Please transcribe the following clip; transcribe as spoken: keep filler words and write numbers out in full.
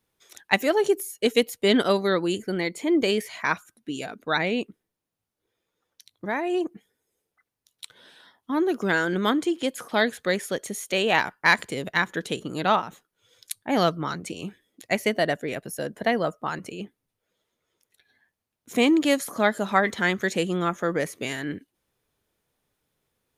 I feel like it's if it's been over a week, then their ten days have to be up, right? Right? On the ground, Monty gets Clark's bracelet to stay a- active after taking it off. I love Monty. I say that every episode, but I love Monty. Finn gives Clark a hard time for taking off her wristband.